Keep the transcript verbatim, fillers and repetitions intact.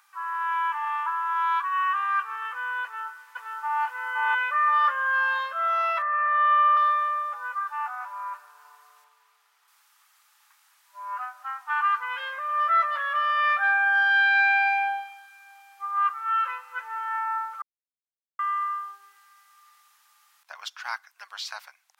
That was track number seven.